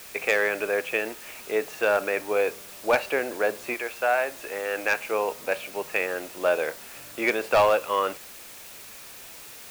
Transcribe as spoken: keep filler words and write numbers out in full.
they carry under their chin. It's uh, made with Western red cedar sides and natural vegetable tanned leather. You can install it on